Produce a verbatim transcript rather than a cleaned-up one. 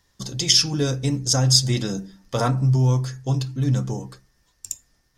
Die Schule in Salzwedel, Brandenburg und Lüneburg.